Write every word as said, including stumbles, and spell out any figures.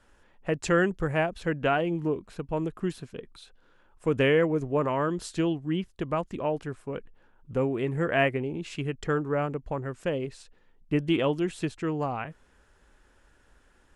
had turned perhaps her dying looks upon the crucifix, for there, with one arm still wreathed about the altar foot, though in her agony she had turned round upon her face, did the elder sister lie.